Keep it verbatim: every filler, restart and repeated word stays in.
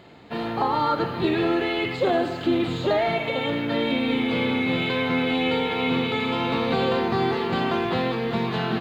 All the beauty just keeps shaking me.